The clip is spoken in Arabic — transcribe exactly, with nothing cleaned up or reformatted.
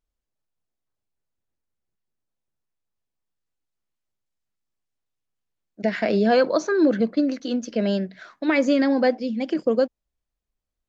ده حقيقي، هيبقوا اصلا مرهقين ليكي انت كمان. هم عايزين يناموا بدري، هناك الخروجات